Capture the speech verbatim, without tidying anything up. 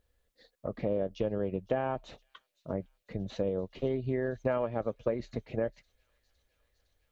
Okay, I've generated that. I can say okay here. Now I have a place to connect